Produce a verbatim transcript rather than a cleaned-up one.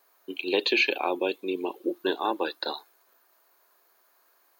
Lettische Arbeitnehmer ohne Arbeit dar.